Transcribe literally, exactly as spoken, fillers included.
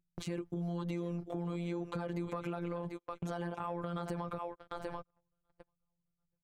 चेर उमो दिवन कोण येवकार दिवपाक लागलो जाल्यार आवडना तें म्हाका आवडना तें म्हाका